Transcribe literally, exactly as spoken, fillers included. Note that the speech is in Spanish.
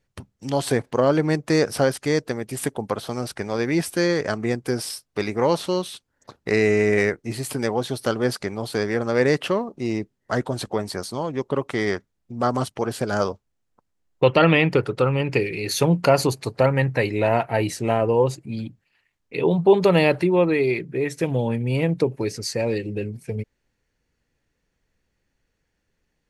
No sé, probablemente, ¿sabes qué? Te metiste con personas que no debiste, ambientes peligrosos, eh, hiciste negocios tal vez que no se debieron haber hecho y hay consecuencias, ¿no? Yo creo que va más por ese lado. Totalmente, totalmente. Eh, son casos totalmente aisla- aislados y eh, un punto negativo de, de este movimiento, pues, o sea, del, del feminismo